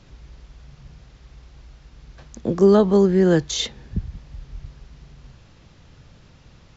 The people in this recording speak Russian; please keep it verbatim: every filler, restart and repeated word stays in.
global village